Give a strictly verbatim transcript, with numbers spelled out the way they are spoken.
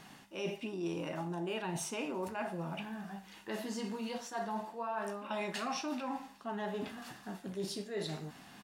Et puis on allait rincer au lavoir. Ah, ouais. Elle faisait bouillir ça dans quoi alors? Un grand chaudron qu'on avait, des suveuses.